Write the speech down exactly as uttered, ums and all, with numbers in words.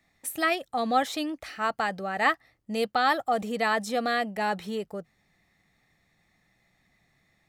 यसलाई अमरसिंह थापाद्वारा नेपाल अधिराज्यमा गाभिएको